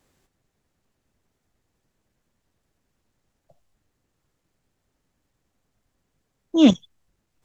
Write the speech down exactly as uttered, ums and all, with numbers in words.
嗯。